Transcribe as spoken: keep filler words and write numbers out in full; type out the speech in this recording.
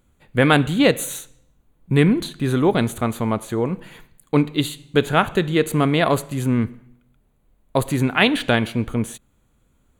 Wenn man die jetzt nimmt, diese Lorentz-Transformation, und ich betrachte die jetzt mal mehr aus diesem, aus diesen Einsteinschen Prinzipien,